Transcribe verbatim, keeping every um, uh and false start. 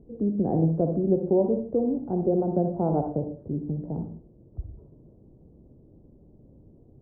bieten eine stabile Vorrichtung, an der man sein Fahrrad festschließen kann.